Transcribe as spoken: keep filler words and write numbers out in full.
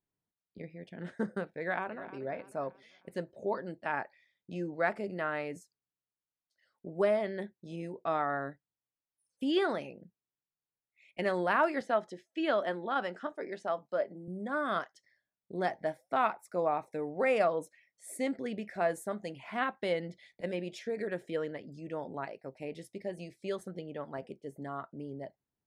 you're here trying to figure out how to not be, right? So it's important that you recognize when you are feeling and allow yourself to feel and love and comfort yourself, but not let the thoughts go off the rails simply because something happened that maybe triggered a feeling that you don't like, okay? Just because you feel something you don't like, it does not mean that